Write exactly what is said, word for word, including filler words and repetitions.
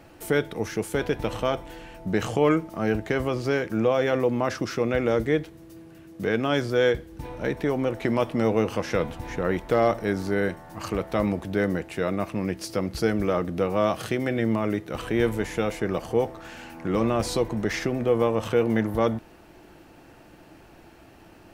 שופט או שופטת אחת בכל ההרכב הזה לא היה לו משהו שונה להגיד. בעיניי זה, הייתי אומר, כמעט מעורר חשד, שהייתה איזו החלטה מוקדמת, שאנחנו נצטמצם להגדרה הכי מינימלית, הכי יבשה של החוק, לא נעסוק בשום דבר אחר מלבד